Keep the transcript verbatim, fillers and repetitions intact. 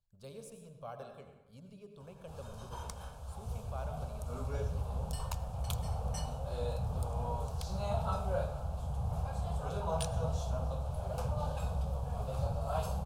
ஜெயசியின் பாடல்கள் இந்திய துணைக்கண்டம் முழுவதும் சூஃபி பாரம்பரியத்தில்